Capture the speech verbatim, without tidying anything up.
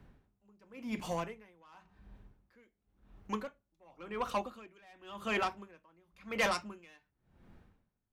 มึงจะไม่ดีพอได้ไงวะคือมึงก็บอกแล้วนี่ว่าเขาก็เคยดูแลมึงเขาเคยรักมึงแต่ตอนนี้เขาแค่ไม่ได้รักมึงไง